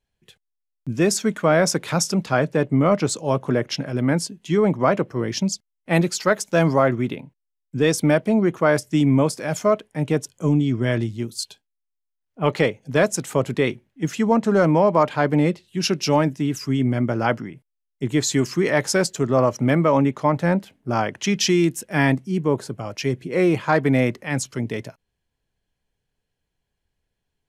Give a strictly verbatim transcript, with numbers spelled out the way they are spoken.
This requires a custom type that merges all collection elements during write operations and extracts them while reading. This mapping requires the most effort and gets only rarely used. Okay, that's it for today. If you want to learn more about Hibernate, you should join the free member library. It gives you free access to a lot of member-only content, like cheat sheets and ebooks about J P A, Hibernate, and Spring Data.